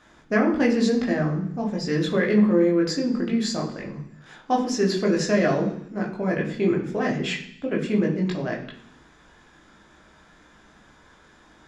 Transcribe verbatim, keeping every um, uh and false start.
There are places in town, offices, where inquiry would soon produce something. Offices for the sale, not quite of human flesh, but of human intellect.